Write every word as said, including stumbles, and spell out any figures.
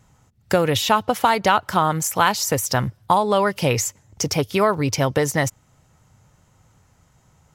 Go to shopify.com slash system, all lowercase, to take your retail business